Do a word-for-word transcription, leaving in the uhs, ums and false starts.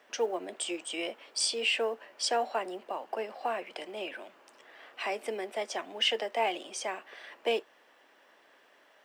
助我们咀嚼、吸收、消化您宝贵话语的内容。孩子们在讲牧师的带领下，被